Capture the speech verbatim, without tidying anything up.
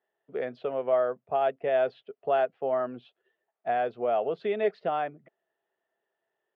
and some of our podcast platforms as well. We'll see you next time.